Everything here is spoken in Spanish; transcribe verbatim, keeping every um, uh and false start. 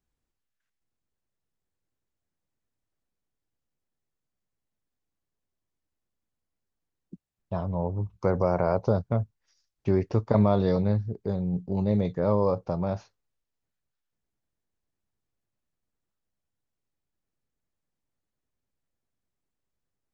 Ya no, pues barata. Ajá. Yo he visto camaleones en un M K o hasta más.